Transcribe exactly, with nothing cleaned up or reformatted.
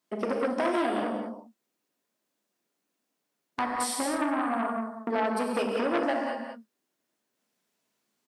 तो खुलता है। अच्छा लॉजिक देख लो मतलब